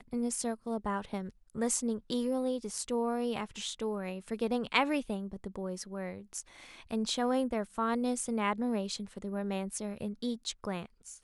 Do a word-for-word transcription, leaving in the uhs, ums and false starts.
in a circle about him, listening eagerly to story after story, forgetting everything but the boy's words, and showing their fondness and admiration for the romancer in each glance.